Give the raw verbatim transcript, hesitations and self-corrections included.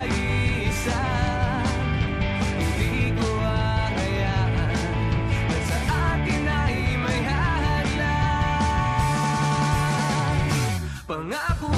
Isa, hindi ko hahayaan na sa akin ay may hahadlang. Pangako